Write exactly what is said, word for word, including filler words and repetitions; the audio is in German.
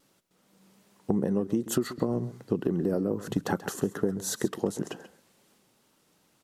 Um Energie zu sparen, wird im Leerlauf die Taktfrequenz gedrosselt.